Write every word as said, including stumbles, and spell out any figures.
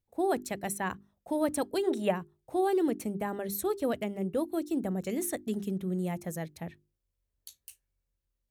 kowace ƙasa ko wata ƙungiya ko wani mutum damar soke waɗannan dokokin da Majalisar Ɗinkin Duniya ta zartar.